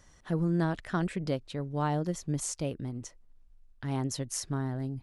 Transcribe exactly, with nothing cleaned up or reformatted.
"I will not contradict your wildest misstatement," I answered, smiling.